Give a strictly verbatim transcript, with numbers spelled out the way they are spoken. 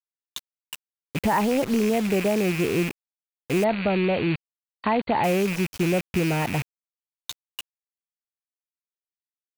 To a heɓi nyebbe daneje e nebbam na'i hayta a yejjiti noppi maɗa.